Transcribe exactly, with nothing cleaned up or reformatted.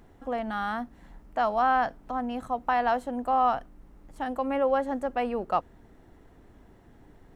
เลยนะแต่ว่าตอนนี้เขาไปแล้วฉันก็ฉันก็ไม่รู้ว่าฉันจะไปอยู่กับ